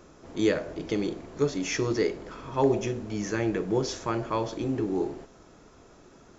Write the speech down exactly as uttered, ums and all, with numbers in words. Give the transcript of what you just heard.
ya, it can be, because it shows that how would you design the most fun house in the world.